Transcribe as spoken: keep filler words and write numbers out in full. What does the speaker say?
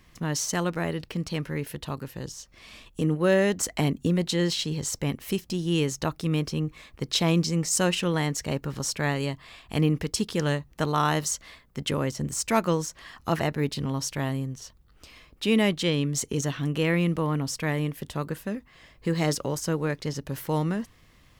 most celebrated contemporary photographers. In words and images, she has spent fifty years documenting the changing social landscape of Australia, and in particular the lives, the joys and the struggles of Aboriginal Australians. Juno Jeames is a Hungarian-born Australian photographer who has also worked as a performer.